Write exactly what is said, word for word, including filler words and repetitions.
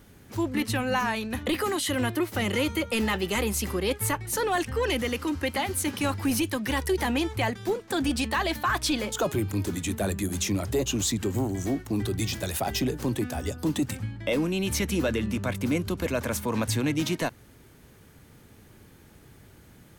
Pubblici online. Riconoscere una truffa in rete e navigare in sicurezza sono alcune delle competenze che ho acquisito gratuitamente al Punto Digitale Facile. Scopri il punto digitale più vicino a te sul sito w w w punto digitalefacile punto italia punto i t. È un'iniziativa del Dipartimento per la Trasformazione Digitale.